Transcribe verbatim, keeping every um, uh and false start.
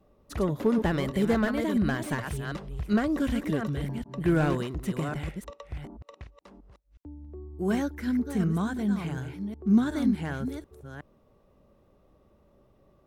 Conjuntamente y de manera más ágil. Mango Recruitment. Growing together. Welcome to Modern Health. Modern Health.